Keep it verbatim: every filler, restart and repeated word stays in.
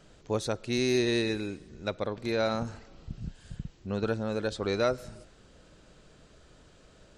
Pues aquí la parroquia Nuestra Señora de la Soledad